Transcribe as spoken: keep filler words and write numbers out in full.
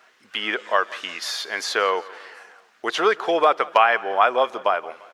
be our peace. And so what's really cool about the Bible, I love the Bible.